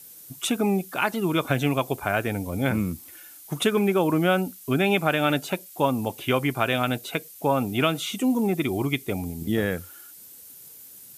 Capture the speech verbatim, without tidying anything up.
국채금리까지도 우리가 관심을 갖고 봐야 되는 거는 음. 국채금리가 오르면 은행이 발행하는 채권, 뭐 기업이 발행하는 채권 이런 시중금리들이 오르기 때문입니다. 예.